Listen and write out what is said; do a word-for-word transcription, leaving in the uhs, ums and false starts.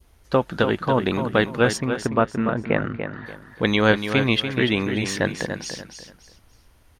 Stop the recording by pressing the button again when you have finished reading this sentence.